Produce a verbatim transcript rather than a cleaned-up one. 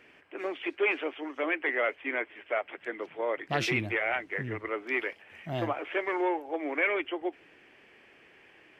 Non si pensa assolutamente che la Cina si sta facendo fuori, la che l'India anche, anche mm. il Brasile. Eh. Insomma, sembra un luogo comune. Noi ci occupiamo